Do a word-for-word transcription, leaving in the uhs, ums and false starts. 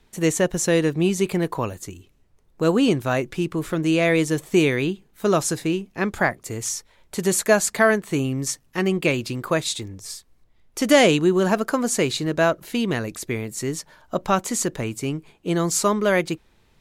to this episode of Music and Equality, where we invite people from the areas of theory, philosophy and practice to discuss current themes and engaging questions. Today we will have a conversation about female experiences of participating in ensemble education.